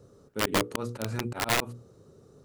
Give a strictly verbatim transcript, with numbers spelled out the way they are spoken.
pero yo puedo estar sentado